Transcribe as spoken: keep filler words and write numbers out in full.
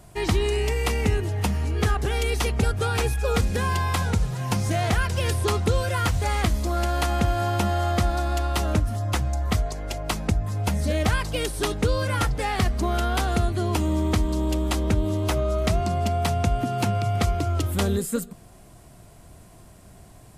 Na playlist que eu tô escutando, será que isso dura até quando? Será que isso dura até quando? Felizes